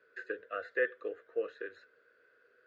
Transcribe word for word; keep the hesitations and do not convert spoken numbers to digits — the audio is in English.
Listed are state golf courses.